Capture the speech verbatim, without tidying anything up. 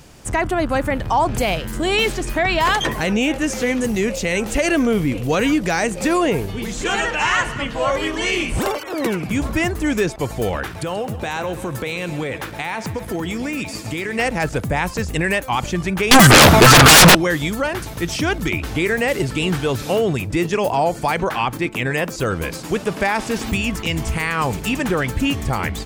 Skyped to my boyfriend all day. Please, just hurry up. I need to stream the new Channing Tatum movie. What are you guys doing? We should have asked before we leased. You've been through this before. Don't battle for bandwidth. Ask before you lease. GatorNet has the fastest internet options in Gainesville. Where you rent? It should be. GatorNet is Gainesville's only digital all-fiber optic internet service with the fastest speeds in town, even during peak times.